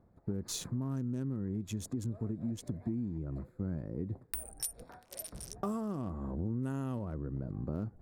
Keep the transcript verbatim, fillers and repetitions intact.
But my memory just isn't what it used to be, I'm afraid. Ah, well now I remember.